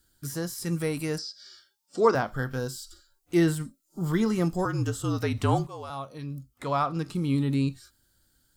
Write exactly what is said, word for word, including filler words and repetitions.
exists in Vegas for that purpose is really important, just so that they don't go out and go out in the community